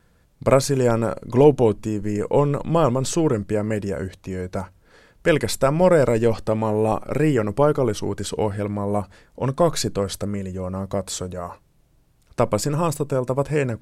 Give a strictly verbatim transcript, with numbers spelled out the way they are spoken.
Brasilian Globo T V on maailman suurimpia mediayhtiöitä. Pelkästään Moreiran johtamalla Rion paikallisuutisohjelmalla on kaksitoista miljoonaa katsojaa. Tapasin haastateltavat heinäkuussa